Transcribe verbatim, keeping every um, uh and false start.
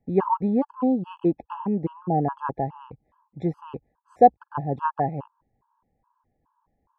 یہودیت میں یہ ایک عام دن مانا جاتا ہے جسے سبت کہا جاتا ہے۔